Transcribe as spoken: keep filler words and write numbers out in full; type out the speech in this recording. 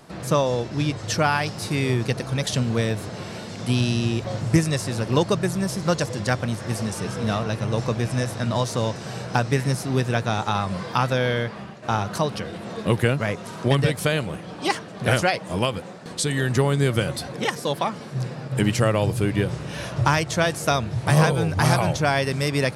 So we try to get the connection with the businesses, like local businesses, not just the Japanese businesses, you know, like a local business, and also a business with like a um, other uh, culture. Okay. Right. One and big then, family. Yeah, that's yeah, right. I love it. So you're enjoying the event? Yeah, so far. Have you tried all the food yet? I tried some. I oh, haven't. Wow. I haven't tried maybe like